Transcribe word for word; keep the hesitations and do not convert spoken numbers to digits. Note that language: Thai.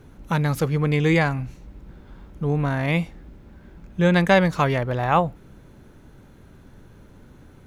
อ่านหนังสือพิมพ์วันนี้หรือยังรู้ไหมเรื่องนั้นใกล้เป็นข่าวใหญ่ไปแล้ว